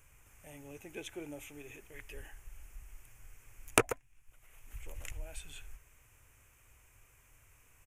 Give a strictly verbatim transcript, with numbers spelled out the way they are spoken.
angle. I think that's good enough for me to hit right there. Drop my glasses.